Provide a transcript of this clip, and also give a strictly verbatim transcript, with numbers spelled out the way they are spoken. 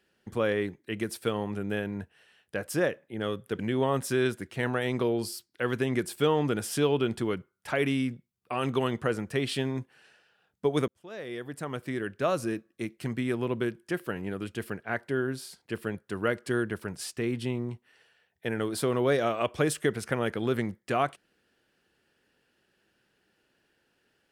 play, it gets filmed, and then that's it. You know, the nuances, the camera angles, everything gets filmed and is sealed into a tidy, ongoing presentation. But with a play, every time a theater does it, it can be a little bit different. You know, there's different actors, different director, different staging. And in a, so in a way, a, a play script is kind of like a living doc.